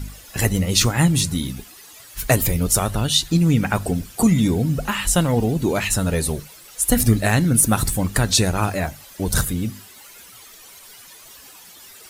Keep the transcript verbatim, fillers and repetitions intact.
غادي نعيشوا عام جديد في ألفين وتسعطاش. انوي معكم كل يوم باحسن عروض واحسن ريزو. استفدوا الان من سمارت فون فور جي رائع وتخفيض